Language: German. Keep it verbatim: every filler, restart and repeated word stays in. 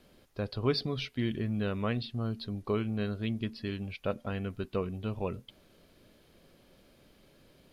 Der Tourismus spielt in der manchmal zum Goldenen Ring gezählten Stadt eine bedeutende Rolle.